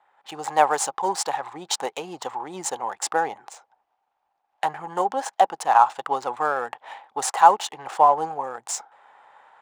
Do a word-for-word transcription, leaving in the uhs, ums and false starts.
She was never supposed to have reached the age of reason or experience. And her noblest epitaph, it was averred, was couched in the following words: